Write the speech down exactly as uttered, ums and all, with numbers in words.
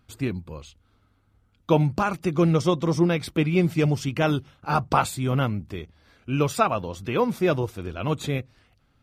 tiempos. Comparte con nosotros una experiencia musical apasionante. Los sábados de once a doce de la noche